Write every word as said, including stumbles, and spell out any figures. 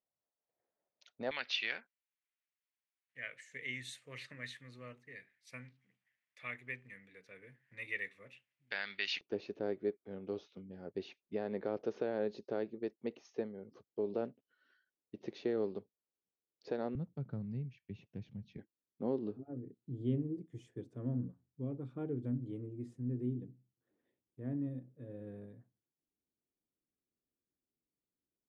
Ne maçı ya? Ya şu Eyüpspor'la maçımız vardı ya. Sen takip etmiyorsun bile tabii. Ne gerek var? Ben Beşiktaş'ı takip etmiyorum dostum ya. Beşik yani Galatasaray harici takip etmek istemiyorum. Futboldan bir tık şey oldum. Sen anlat bakalım neymiş Beşiktaş maçı? Ne oldu? Abi yenildik üç bir, tamam mı? Bu arada harbiden yenilgisinde değilim. Yani eee,